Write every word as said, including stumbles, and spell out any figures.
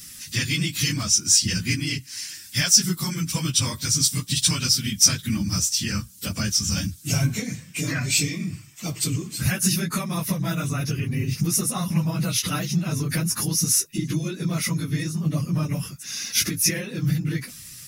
Der René Kremers ist hier. René, herzlich willkommen in Trommel Talk. Das ist wirklich toll, dass du die Zeit genommen hast, hier dabei zu sein. Danke, gern ja. geschehen. Absolut. Herzlich willkommen auch von meiner Seite, René. Ich muss das auch nochmal unterstreichen. Also ganz großes Idol immer schon gewesen und auch immer noch speziell im Hinblick